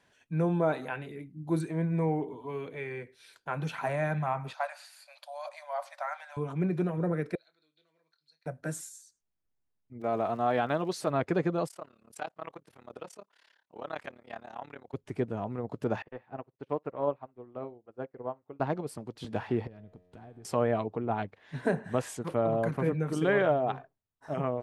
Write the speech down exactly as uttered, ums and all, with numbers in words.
ان هم يعني جزء منه آه، ما عندوش حياه، مع مش عارف انطوائي وما عارف يتعامل، هو رغم ان الدنيا عمرها ما كانت كده ابدا، والدنيا عمرها ما كانت مذاكره بس. لا لا، انا يعني انا بص، انا كده كده اصلا من ساعه ما انا كنت في المدرسه، وانا كان يعني عمري ما كنت كده، عمري ما كنت دحيح. انا كنت شاطر اه الحمد لله، وبذاكر وبعمل كل حاجه، بس ما كنتش دحيح يعني، كنت عادي صايع وكل حاجه. بس ف... ففي فكرتني بنفسي برضه الكليه والله. اه